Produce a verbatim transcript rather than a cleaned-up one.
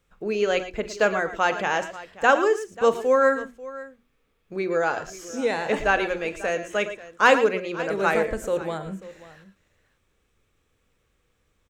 we like pitched them our podcast. That was before we were us. Yeah. If that even makes sense. Like I wouldn't even have hired. It was episode one.